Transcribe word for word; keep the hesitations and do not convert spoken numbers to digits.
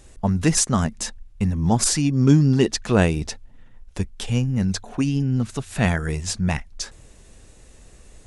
On this night, in a mossy moonlit glade, the king and queen of the fairies met.